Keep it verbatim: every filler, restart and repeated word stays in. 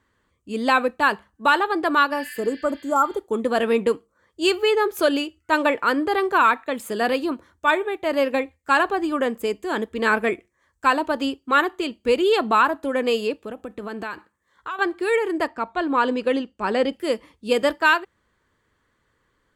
இல்லாவிட்டால் பலவந்தமாக சிறைப்படுத்தியாவது கொண்டு வர வேண்டும். இவ்விதம் சொல்லி தங்கள் அந்தரங்க ஆட்கள் சிலரையும் பழுவேட்டரையர்கள் கலபதியுடன் சேர்த்து அனுப்பினார்கள். கலபதி மனத்தில் பெரிய பாரத்துடனேயே புறப்பட்டு வந்தான். அவன் கீழிருந்த கப்பல் மாலுமிகளில் பலருக்கு எதற்காக